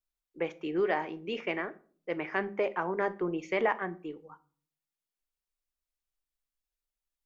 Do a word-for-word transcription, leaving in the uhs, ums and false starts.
vestidura indígena semejante a una tunicela antigua.